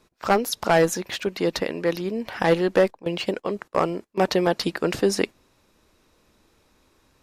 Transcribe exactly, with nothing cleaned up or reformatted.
Franz Breisig studierte in Berlin, Heidelberg, München und Bonn Mathematik und Physik.